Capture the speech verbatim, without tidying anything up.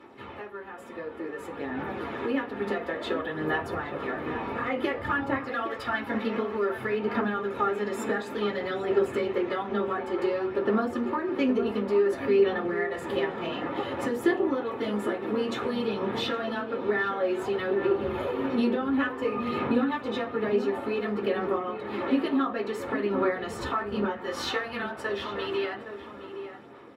ever has to go through this again. We have to protect our children, and that's why I'm here. I get contacted all the time from people who are afraid to come out of the closet, especially in an illegal state. They don't know what to do, but the most important thing that you can do is create an awareness campaign. So simple little things like retweeting, showing up at rallies. You know, you don't have to you don't have to jeopardize your freedom to get involved. You can help by just spreading awareness, talking about this, sharing it on social media.